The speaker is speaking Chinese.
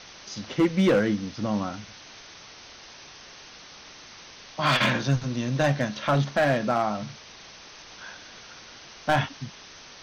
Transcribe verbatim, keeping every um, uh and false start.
几 K B 而已，你知道吗？哎，这个年代感差太大了。哎。